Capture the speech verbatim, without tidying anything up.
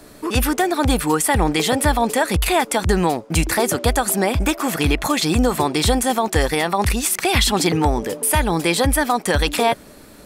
Il vous donne rendez-vous au Salon des Jeunes Inventeurs et Créateurs de Mons. Du treize au quatorze mai, découvrez les projets innovants des jeunes inventeurs et inventrices prêts à changer le monde. Salon des Jeunes Inventeurs et Créateurs...